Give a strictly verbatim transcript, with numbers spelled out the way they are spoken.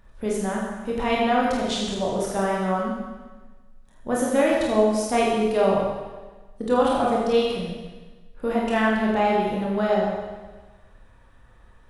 prisoner, who paid no attention to what was going on, was a very tall, stately girl, the daughter of a deacon, who had drowned her baby in a well.